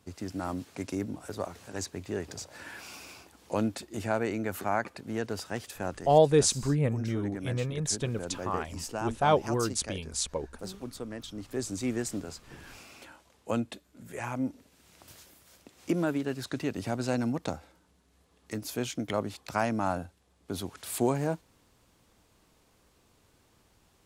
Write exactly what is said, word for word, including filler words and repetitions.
diesen Namen gegeben, also respektiere ich das. Und ich habe ihn gefragt, wie er das rechtfertigt. All this Brian knew in an instant of time, without words being spoken. Was unsere Menschen nicht wissen, Sie wissen das. Und wir haben immer wieder diskutiert. Ich habe seine Mutter inzwischen, glaube ich, dreimal besucht. Vorher